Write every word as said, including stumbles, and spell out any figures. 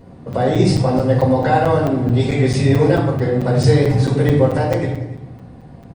País, cuando me convocaron dije que sí de una porque me parece súper importante que